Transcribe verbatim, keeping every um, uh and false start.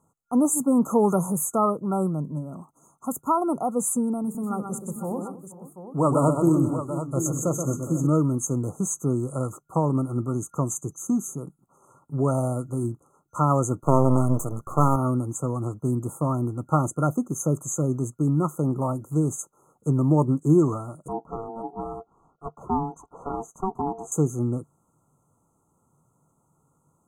And this has been called a historic moment, Neil. Has Parliament ever seen anything like this before? Well, there have been a succession of key moments in the history of Parliament and the British Constitution where the powers of Parliament and the Crown and so on have been defined in the past. But I think it's safe to say there's been nothing like this in the modern era. A court has taken a decision that